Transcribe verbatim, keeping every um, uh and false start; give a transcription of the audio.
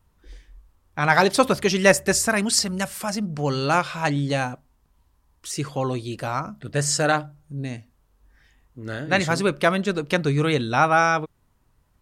Ανακάλυψα στο δύο χιλιάδες τέσσερα, ήμουν σε μια φάση πολλά χάλια ψυχολογικά. Το τέσσερα. Ναι. Ναι, ήταν η φάση που πιάνε το Euro η Ελλάδα.